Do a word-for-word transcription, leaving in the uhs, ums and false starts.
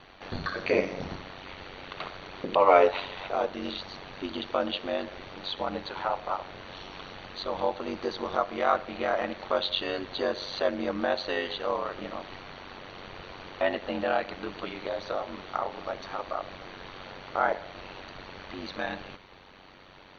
Okay. Alright, uh, this is D J's Punishment. Just wanted to help out. So hopefully this will help you out. If you got any questions, just send me a message, or you know, anything that I can do for you guys. Um, I would like to help out. Alright. Peace, man.